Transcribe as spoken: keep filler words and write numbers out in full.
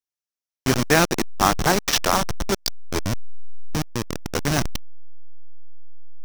ihren Werbeetat leicht stark